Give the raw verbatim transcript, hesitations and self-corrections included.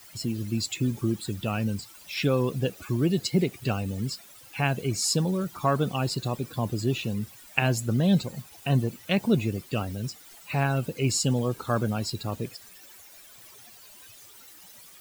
see these two groups of diamonds, show that peridotitic diamonds have a similar carbon isotopic composition as the mantle, and that eclogitic diamonds have a similar carbon isotopic